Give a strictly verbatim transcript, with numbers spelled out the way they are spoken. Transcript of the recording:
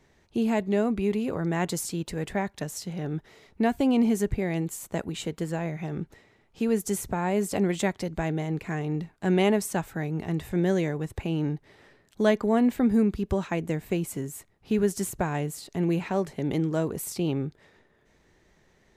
He had no beauty or majesty to attract us to him, nothing in his appearance that we should desire him. He was despised and rejected by mankind, a man of suffering and familiar with pain. Like one from whom people hide their faces, he was despised, and we held him in low esteem.